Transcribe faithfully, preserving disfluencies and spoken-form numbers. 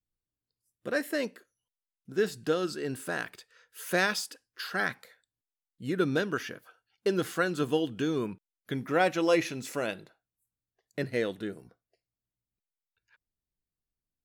But I think this does, in fact, fast-track you to membership in the Friends of Old Doom. Congratulations, friend, and hail Doom.